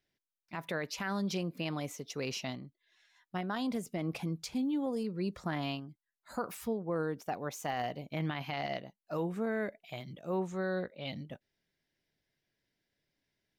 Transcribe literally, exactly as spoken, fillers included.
After a challenging family situation, my mind has been continually replaying hurtful words that were said in my head over and over and